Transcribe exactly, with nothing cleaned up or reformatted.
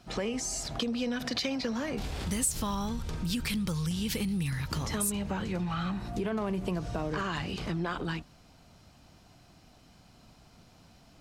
place can be enough to change a life. This fall, you can believe in miracles. Tell me about your mom. You don't know anything about her. I am not like